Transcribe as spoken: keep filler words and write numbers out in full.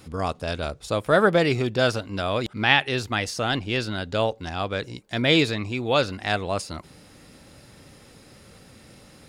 brought that up. So for everybody who doesn't know, Matt is my son. He is an adult now, but amazing, he was an adolescent.